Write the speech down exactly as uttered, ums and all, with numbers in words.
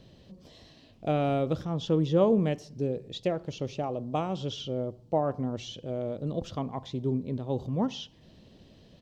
Uh, we gaan sowieso met de sterke sociale basispartners uh, een opschoonactie doen in de Hoge Mors.